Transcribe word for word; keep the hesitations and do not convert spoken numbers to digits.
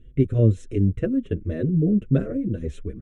because intelligent men won't marry nice women.